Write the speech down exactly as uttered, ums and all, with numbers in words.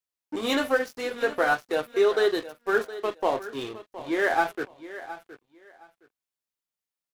The University of Nebraska fielded its first football team year after year after year after